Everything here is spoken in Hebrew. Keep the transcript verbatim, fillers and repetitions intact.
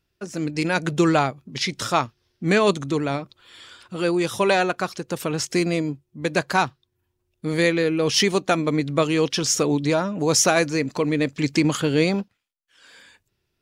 זו מדינה גדולה, בשטחה, מאוד גדולה. הרי הוא יכול היה לקחת את הפלסטינים בדקה, ולהושיב אותם במדבריות של סעודיה, הוא עשה את זה עם כל מיני פליטים אחרים.